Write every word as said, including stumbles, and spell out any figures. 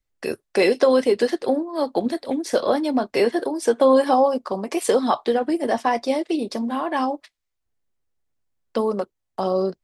kiểu, kiểu tôi thì tôi thích uống, cũng thích uống sữa, nhưng mà kiểu thích uống sữa tươi thôi, còn mấy cái sữa hộp tôi đâu biết người ta pha chế cái gì trong đó đâu. Tôi mà, ừ